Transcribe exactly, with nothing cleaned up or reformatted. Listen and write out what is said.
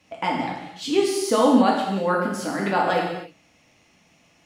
And there. She is so much more concerned about like